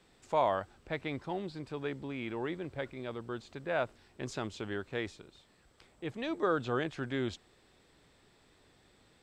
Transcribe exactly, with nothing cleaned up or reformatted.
far, pecking combs until they bleed, or even pecking other birds to death in some severe cases. If new birds are introduced